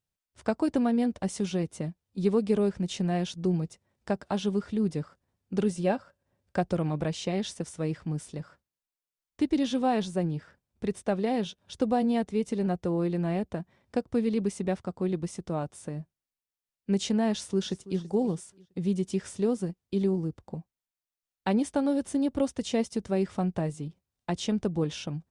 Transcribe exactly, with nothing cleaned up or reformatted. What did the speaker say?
В какой-то момент о сюжете, его героях начинаешь думать, как о живых людях, друзьях, к которым обращаешься в своих мыслях. Ты переживаешь за них, представляешь, чтобы они ответили на то или на это, как повели бы себя в какой-либо ситуации. Начинаешь слышать их голос, видеть их слезы или улыбку. Они становятся не просто частью твоих фантазий, а чем-то большим,